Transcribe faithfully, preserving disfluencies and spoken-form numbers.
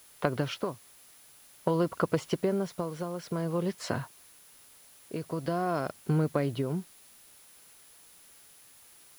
Тогда что? Улыбка постепенно сползала с моего лица. И куда мы пойдем?